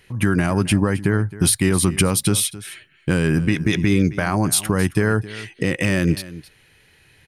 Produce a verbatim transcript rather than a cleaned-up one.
your analogy right there, the scales of justice uh, be, be, being balanced right there. And